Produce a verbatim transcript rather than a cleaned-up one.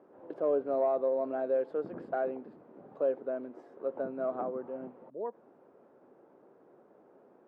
It's always been a lot of the alumni there, so it's exciting to play for them and let them know how we're doing. More